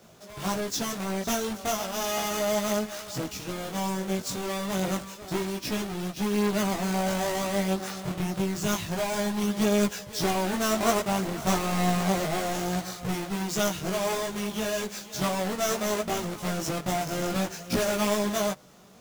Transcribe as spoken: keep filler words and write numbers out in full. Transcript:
هرچند قلبم ذکر نام تو دی که میگیرم بیبی زهرا میگه جانم و قلبم بیبی زهرا میگه جانم و قلبم ز بحر کرامت